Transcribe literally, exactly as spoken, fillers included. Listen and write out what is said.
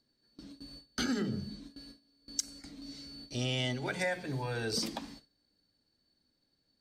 And what happened was